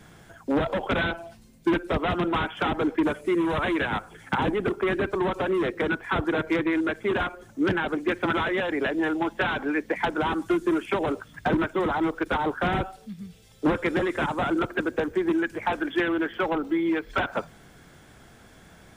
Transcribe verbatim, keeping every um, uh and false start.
وأخرى للتضامن مع الشعب الفلسطيني وغيرها. عديد القيادات الوطنية كانت حاضرة في هذه المسيرة، منها بالقاسم العياري الأمين المساعد للاتحاد العام التونسي للشغل المسؤول عن القطاع الخاص، وكذلك أعضاء المكتب التنفيذي للاتحاد الجهوي للشغل بالساقط.